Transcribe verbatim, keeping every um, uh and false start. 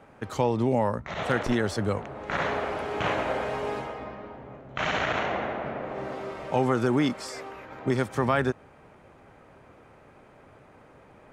the Cold War thirty years ago. Over the weeks, we have provided